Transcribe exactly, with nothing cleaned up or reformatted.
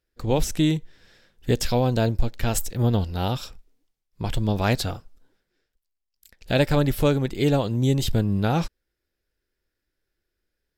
Grabowski, wir trauern deinem Podcast immer noch nach. Mach doch mal weiter. Leider kann man die Folge mit Ela und mir nicht mehr nach.